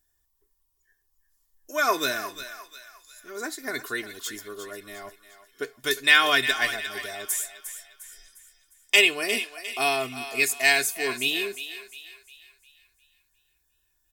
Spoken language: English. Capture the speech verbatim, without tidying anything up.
Well then, I was actually kind of craving a cheeseburger right now, but but now I, I have no doubts. Anyway, um, I guess as for me,